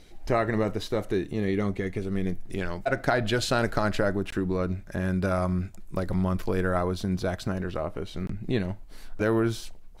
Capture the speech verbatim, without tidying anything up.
talking about the stuff that, you know, you don't get, because I mean, it, you know, I just signed a contract with True Blood, and um, like a month later I was in Zack Snyder's office, and you know, there was